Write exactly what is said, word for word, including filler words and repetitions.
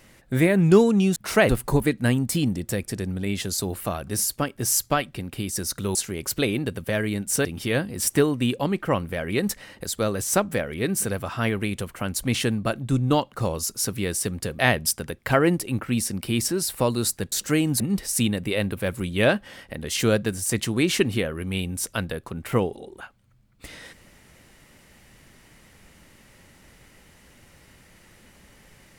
There are no new threats of COVID nineteen detected in Malaysia so far, despite the spike in cases globally. Explained that the variant surging here is still the Omicron variant, as well as subvariants that have a higher rate of transmission but do not cause severe symptoms. Adds that the current increase in cases follows the strains seen at the end of every year, and assured that the situation here remains under control.